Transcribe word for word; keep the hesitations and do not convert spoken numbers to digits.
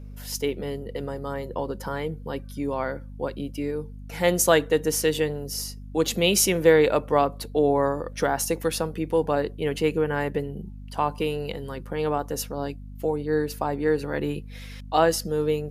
statement in my mind all the time, like you are what you do. Hence, like the decisions, which may seem very abrupt or drastic for some people, but you know, Jacob and I have been talking and like praying about this for like four years, five years already. Us moving